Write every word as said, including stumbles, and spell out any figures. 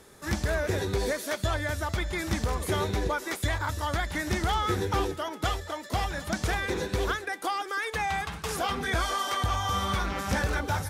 They say fires are picking the wrong song, but they say I'm correcting the wrong. Uptown, downtown, calling for change, and they call my name. Song me on, tell them that's